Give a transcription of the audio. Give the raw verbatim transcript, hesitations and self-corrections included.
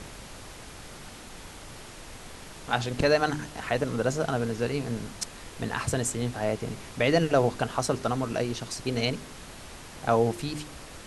عشان كده دايما حياه المدرسه انا بالنسبه لي من من احسن السنين في حياتي يعني، بعيدا لو كان حصل تنمر لاي شخص فينا يعني، او في